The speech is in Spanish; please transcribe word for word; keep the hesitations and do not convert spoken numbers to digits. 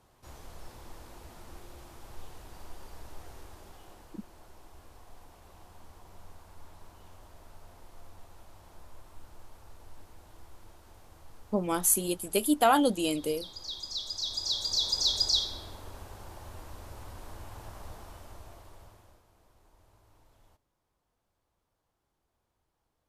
¿Cómo así? ¿A ti te quitaban los dientes?